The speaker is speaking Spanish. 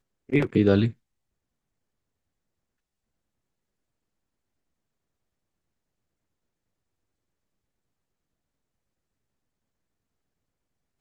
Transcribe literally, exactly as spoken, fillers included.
Sí, ok, dale.